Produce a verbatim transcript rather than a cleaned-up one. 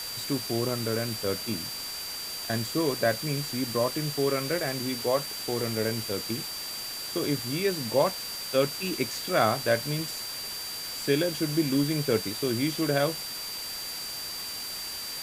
to four hundred thirty. And so that means he brought in four hundred and he got four hundred thirty. So if he has got thirty extra, that means seller should be losing thirty. So he should have